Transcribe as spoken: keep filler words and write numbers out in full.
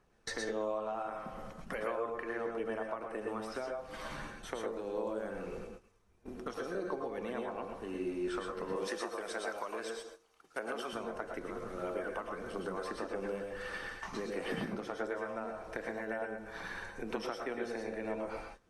Ha sido la peor, creo, primera parte nuestra, sobre todo en cuestión de cómo veníamos, ¿no? Y sobre todo en situaciones en las cuales no es un tema táctico, la primera parte es un tema situación de, de que dos ases de banda te generan dos acciones en, en